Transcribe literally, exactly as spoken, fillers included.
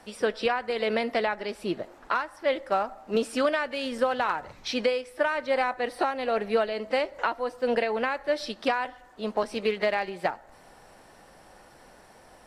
disociat de elementele agresive. Astfel că misiunea de izolare și de extragere a persoanelor violente a fost îngreunată și chiar imposibil de realizat.